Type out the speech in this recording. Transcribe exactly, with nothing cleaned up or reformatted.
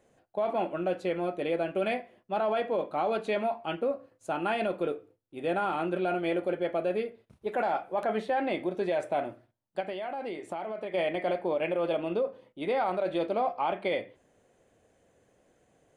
కోపం ఉండొచ్చేమో తెలియదంటూనే మరోవైపు కావచ్చేమో అంటూ సన్నాయి నొక్కులు. ఇదేనా ఆంధ్రులను మేలుకొలిపే పద్ధతి? ఇక్కడ ఒక విషయాన్ని గుర్తు చేస్తాను. గత ఏడాది సార్వత్రిక ఎన్నికలకు రెండు రోజుల ముందు ఇదే ఆంధ్రజ్యోతిలో ఆర్కే